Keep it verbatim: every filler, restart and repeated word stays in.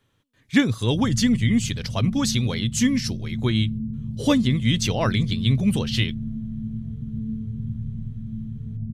任何未经允许的传播行为均属违规。欢迎于九二零影音工作室